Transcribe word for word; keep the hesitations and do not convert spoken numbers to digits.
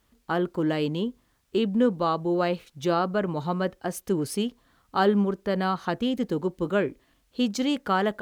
அல்-குலைனி, இப்னு பாபுவைஹ் ஜாபர் மொஹம்மத் அஸ்-தூஸி, அல்-முர்த்தனா ஹதீது தொகுப்புகள் ஹிஜ்ரீ காலக்